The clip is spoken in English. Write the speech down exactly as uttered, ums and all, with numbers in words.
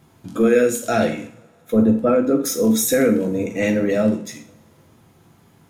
Goya's eye for the paradox of ceremony and reality.